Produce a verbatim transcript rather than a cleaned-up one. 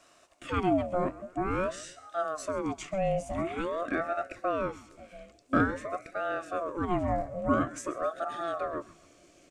Patting the brush into the trees that are hanging over the cliff, over the cliff and whatever rocks that we can handle.